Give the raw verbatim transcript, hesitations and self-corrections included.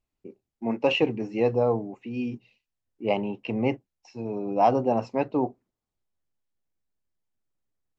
منتشر بزيادة، وفي يعني كمية، آه، عدد أنا سمعته